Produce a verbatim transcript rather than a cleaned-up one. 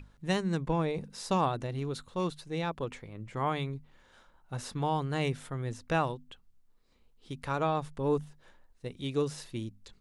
Then the boy saw that he was close to the apple tree, and drawing a small knife from his belt, he cut off both the eagle's feet